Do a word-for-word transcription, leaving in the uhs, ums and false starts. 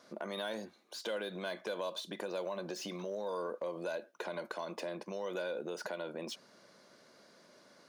I mean, I started Mac DevOps because I wanted to see more of that kind of content, more of that, those kind of ins-